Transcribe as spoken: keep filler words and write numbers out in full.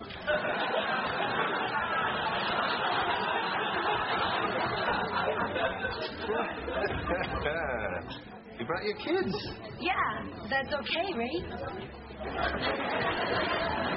You brought your kids. Yeah, that's okay, right?